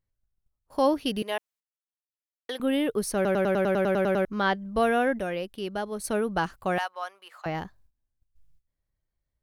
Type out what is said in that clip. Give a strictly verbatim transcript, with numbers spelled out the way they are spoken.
সৌ সিদিনাৰ ওদালগুৰিৰ ওচৰৰ মাতব্বৰৰ দৰে কেইবাবছৰো বাস কৰা বন বিষয়া